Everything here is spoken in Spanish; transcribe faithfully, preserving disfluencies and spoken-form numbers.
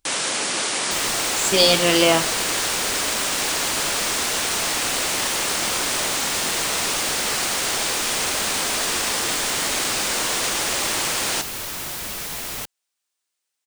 Sí, en realidad.